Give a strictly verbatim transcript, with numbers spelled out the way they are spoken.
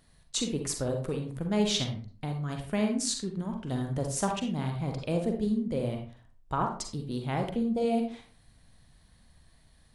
to Vicksburg for information, and my friends could not learn that such a man had ever been there. But if he had been there,